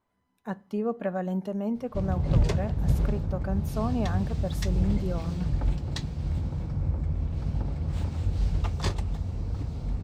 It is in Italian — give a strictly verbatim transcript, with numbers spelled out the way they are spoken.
Attivo prevalentemente come autore, ha scritto canzoni anche per Céline Dion.